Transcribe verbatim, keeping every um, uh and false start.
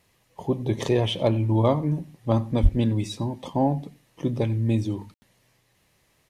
Route de Créache-Allouarn, vingt-neuf mille huit cent trente Ploudalmézau